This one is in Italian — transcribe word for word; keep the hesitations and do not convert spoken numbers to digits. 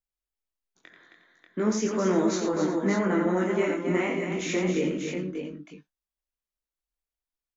Non si conoscono né una moglie né discendenti.